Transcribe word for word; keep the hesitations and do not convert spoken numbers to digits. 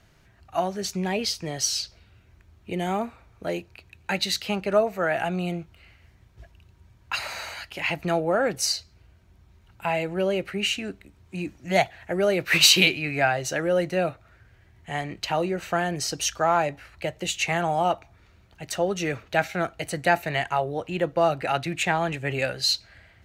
all this niceness, you know? Like, I just can't get over it. I mean, I have no words. I really appreciate you. Bleh, I really appreciate you guys. I really do. And tell your friends, subscribe, get this channel up. I told you, definite. It's a definite. I will eat a bug. I'll do challenge videos.